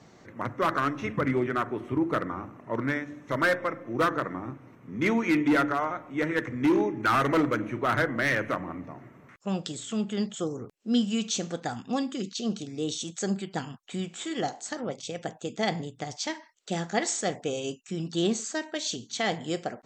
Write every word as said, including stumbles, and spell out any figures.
महत्वाकांक्षी परियोजना को शुरू करना और उन्हें समय पर पूरा करना न्यू इंडिया का यह एक न्यू नॉर्मल बन चुका है, मैं ऐसा मानता हूँ। 홍기 송균조로 미유 첨보당 문두 진기 레시 점규당 뒤출라 차르와 제바 대단히 다차 갸가르설베 균딘 설바시차 예바로